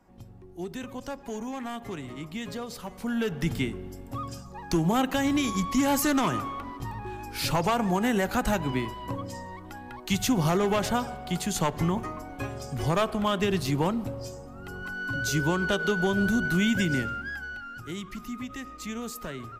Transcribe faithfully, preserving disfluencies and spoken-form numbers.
ওদের কথা পরোয়া না করে এগিয়ে যাও সাফল্যের দিকে। তোমার কাহিনী ইতিহাসে নয়, সবার মনে লেখা থাকবে। কিছু ভালোবাসা, কিছু স্বপ্ন ভরা তোমাদের জীবন। জীবনটা তো বন্ধু দুই দিনের, এই পৃথিবীতে চিরস্থায়ী।